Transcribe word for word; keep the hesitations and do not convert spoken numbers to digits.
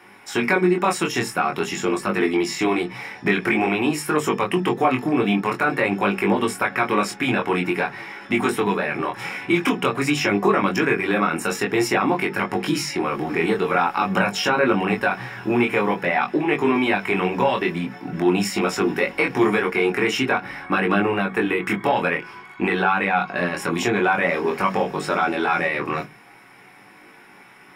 Il cambio di passo c'è stato, ci sono state le dimissioni del primo ministro, soprattutto qualcuno di importante ha in qualche modo staccato la spina politica di questo governo. Il tutto acquisisce ancora maggiore rilevanza se pensiamo che tra pochissimo la Bulgaria dovrà abbracciare la moneta unica europea, un'economia che non gode di buonissima salute, è pur vero che è in crescita, ma rimane una delle più povere nell'area, eh, stavo dicendo nell'area euro, tra poco sarà nell'area euro.